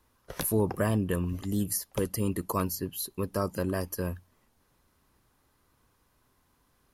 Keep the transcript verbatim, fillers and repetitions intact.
For Brandom, beliefs pertain to concepts; without the latter,